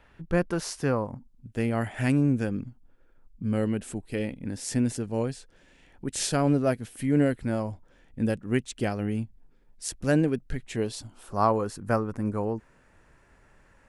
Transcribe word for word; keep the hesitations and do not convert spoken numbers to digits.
Better still, they are hanging them, murmured Fouquet in a sinister voice, which sounded like a funeral knell in that rich gallery, splendid with pictures, flowers, velvet and gold.